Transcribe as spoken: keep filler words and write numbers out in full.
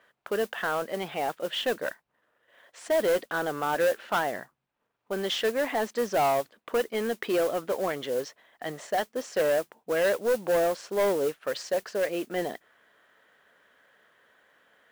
put a pound and a half of sugar. Set it on a moderate fire. When the sugar has dissolved, put in the peel of the oranges and set the syrup where it will boil slowly for six or eight minutes.